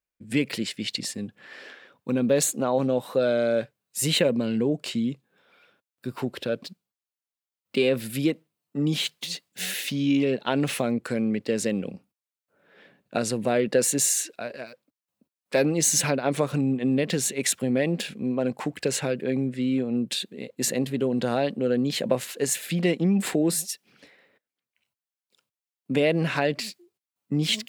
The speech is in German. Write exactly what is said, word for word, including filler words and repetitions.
wirklich wichtig sind. Und am besten auch noch äh, sicher mal Loki geguckt hat, der wird nicht viel anfangen können mit der Sendung. Also weil das ist, äh, dann ist es halt einfach ein, ein nettes Experiment. Man guckt das halt irgendwie und ist entweder unterhalten oder nicht. Aber es viele Infos werden halt nicht